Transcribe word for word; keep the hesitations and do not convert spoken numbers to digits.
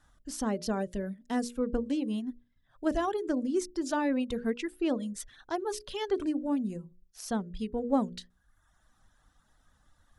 Besides, Arthur, as for believing, without in the least desiring to hurt your feelings, I must candidly warn you, some people won't.